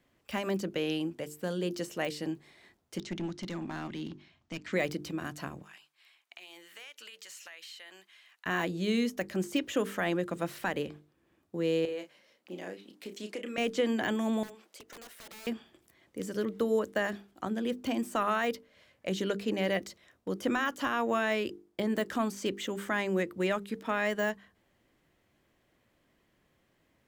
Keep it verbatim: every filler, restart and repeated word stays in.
came into being. That's the legislation Te Ture Mo Te Reo Māori that created Te Mātāwai. And that legislation uh, used the conceptual framework of a whare, where, you know, if you could imagine a normal tipuna whare, there's a little door at the on the left-hand side as you're looking at it. Well, Te Mātāwai, in the conceptual framework, we occupy the